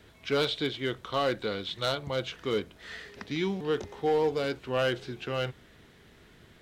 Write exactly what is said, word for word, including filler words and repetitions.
just as your car does, not much good. Do you recall that drive to join